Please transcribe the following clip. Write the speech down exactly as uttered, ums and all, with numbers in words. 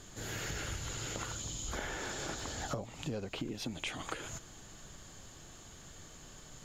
Oh, the other key is in the trunk.